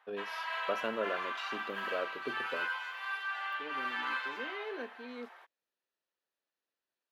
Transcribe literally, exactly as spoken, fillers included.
Pues pasando la nochecita un rato, ¿tú qué tal? Qué bueno, pues bien, aquí